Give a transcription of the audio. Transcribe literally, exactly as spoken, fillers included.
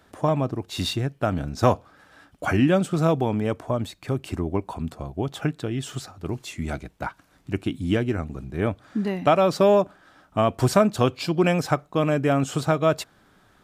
포함하도록 지시했다면서 관련 수사 범위에 포함시켜 기록을 검토하고 철저히 수사하도록 지휘하겠다. 이렇게 이야기를 한 건데요. 네. 따라서 부산저축은행 사건에 대한 수사가